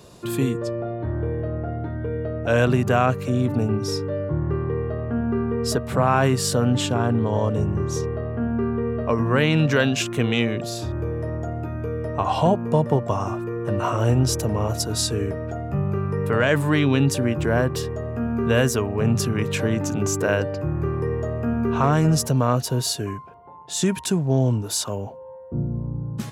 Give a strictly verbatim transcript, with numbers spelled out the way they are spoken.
feet. Early dark evenings, surprise sunshine mornings, a rain-drenched commute, a hot bubble bath and Heinz tomato soup. For every wintry dread, there's a wintry treat instead. Heinz tomato soup, soup to warm the soul.